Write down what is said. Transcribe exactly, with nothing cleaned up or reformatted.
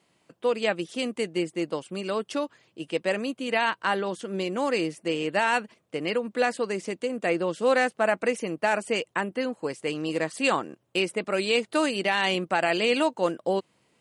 vigente desde dos mil ocho y que permitirá a los menores de edad tener un plazo de setenta y dos horas para presentarse ante un juez de inmigración. Este proyecto irá en paralelo con otro